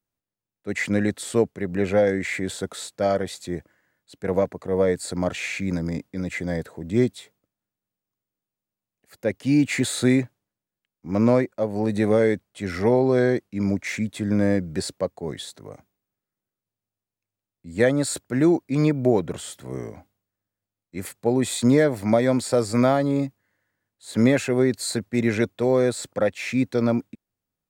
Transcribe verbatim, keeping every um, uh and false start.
Точно лицо, приближающееся к старости, сперва покрывается морщинами и начинает худеть. В такие часы мной овладевает тяжелое и мучительное беспокойство. Я не сплю и не бодрствую, и в полусне в моем сознании смешивается пережитое с прочитанным